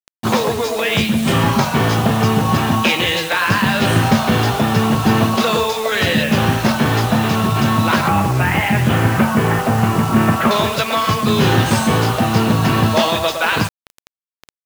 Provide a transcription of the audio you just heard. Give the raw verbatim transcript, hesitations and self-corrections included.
Comes a mongoose.